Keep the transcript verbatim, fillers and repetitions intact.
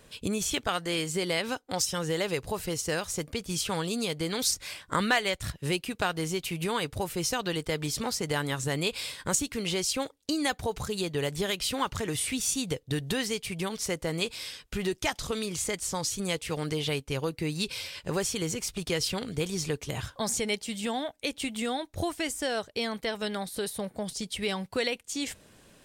Initiée par des élèves, anciens élèves et professeurs, cette pétition en ligne dénonce un mal-être vécu par des étudiants et professeurs de l'établissement ces dernières années, ainsi qu'une gestion inappropriée de la direction après le suicide de deux étudiantes cette année. Plus de quatre mille sept cents signatures ont déjà été recueillies. Voici les explications d'Élise Leclerc. Anciens étudiants, étudiants, professeurs et intervenants se sont constitués en collectif